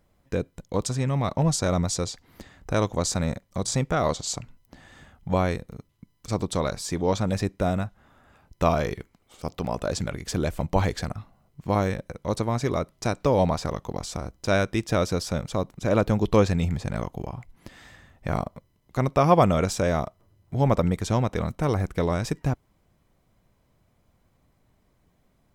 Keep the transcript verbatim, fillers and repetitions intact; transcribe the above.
että oot sä siinä oma, omassa elämässäsi tai elokuvassa, niin oot sä siinä pääosassa? Vai satut sä olemaan sivuosan esittäjänä tai sattumalta esimerkiksi sen leffan pahiksena? Vai oot sä vaan sillä, että sä et ole omassa elokuvassa, että sä et itse asiassa, sä, oot, sä elät jonkun toisen ihmisen elokuvaa. Ja kannattaa havainnoida se ja huomata, mikä se oma tilanne tällä hetkellä on, ja sitten